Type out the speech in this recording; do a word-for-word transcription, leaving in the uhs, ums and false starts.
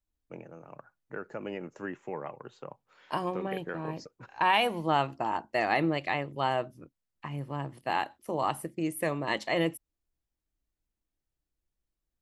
coming in an hour. They're coming in three, four hours. So oh my God. I love that though. I'm like, I love, I love that philosophy so much. And it's